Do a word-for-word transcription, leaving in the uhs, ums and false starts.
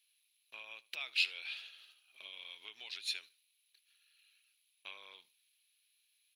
Также вы можете